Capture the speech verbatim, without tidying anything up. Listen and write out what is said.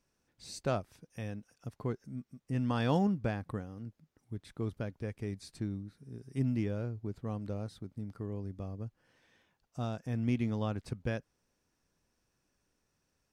stuff. And, of course, in my own background, which goes back decades to India with Ram Dass, with Neem Karoli Baba, uh, and meeting a lot of Tibet